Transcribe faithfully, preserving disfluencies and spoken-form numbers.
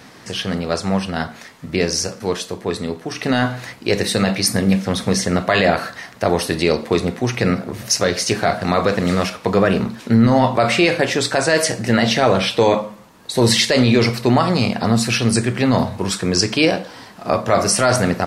совершенно невозможно без творчества позднего Пушкина. И это все написано в некотором смысле на полях того, что делал поздний Пушкин в своих стихах. И мы об этом немножко поговорим. Но вообще я хочу сказать для начала, что словосочетание «ежик в тумане», оно совершенно закреплено в русском языке. Правда, с разными там